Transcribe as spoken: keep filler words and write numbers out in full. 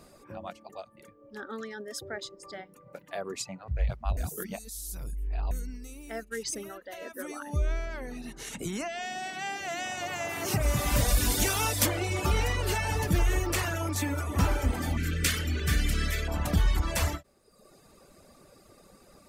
how much I love you. Not only on this precious day, but every single day of my life. Yeah. Every single day of your life. Yeah. You're bringing heaven down to earth.